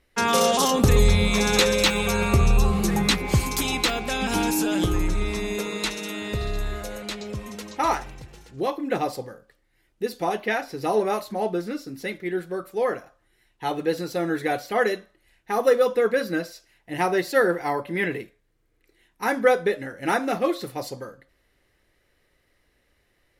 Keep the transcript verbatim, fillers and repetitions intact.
Hi, welcome to Hustleburg. This podcast is all about small business in Saint Petersburg, Florida, how the business owners got started, how they built their business, and how they serve our community. I'm Brett Bittner, and I'm the host of Hustleburg.